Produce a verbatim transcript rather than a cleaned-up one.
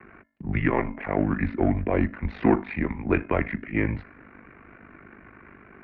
Leon Power is owned by a consortium led by Japan's